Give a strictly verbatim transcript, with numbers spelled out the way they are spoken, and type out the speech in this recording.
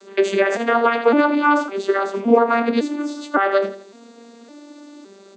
If she hasn't got like one of us, make sure you have some more my videos and subscribe.